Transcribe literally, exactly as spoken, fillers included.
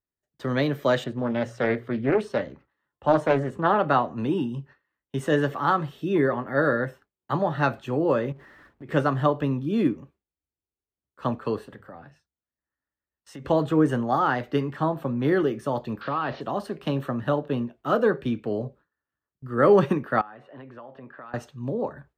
To remain in flesh is more necessary for your sake. Paul says it's not about me. He says if I'm here on earth, I'm going to have joy because I'm helping you come closer to Christ. See, Paul's joys in life didn't come from merely exalting Christ. It also came from helping other people grow in Christ and exalting Christ more.